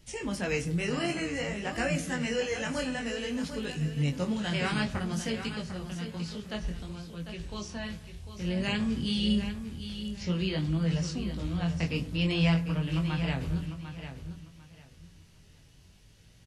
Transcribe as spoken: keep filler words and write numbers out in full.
Hacemos a veces, me duele la cabeza, me duele la muela, me duele el músculo y me tomo una... Le van al farmacéutico, se van a consulta, se toman cualquier cosa, se les dan y, y se olvidan, ¿no?, del asunto, ¿no?, hasta que viene ya problemas más graves, ¿no?